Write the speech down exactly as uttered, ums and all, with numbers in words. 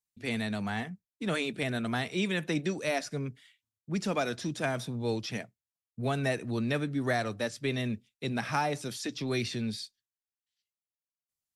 paying that no mind. You know, he ain't paying that no mind. Even if they do ask him, we talk about a two-time Super Bowl champ, one that will never be rattled, that's been in, in the highest of situations